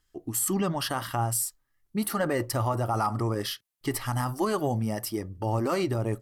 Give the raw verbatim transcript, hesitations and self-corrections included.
و اصول مشخص میتونه به اتحاد قلمروش که تنوع قومیتی بالایی داره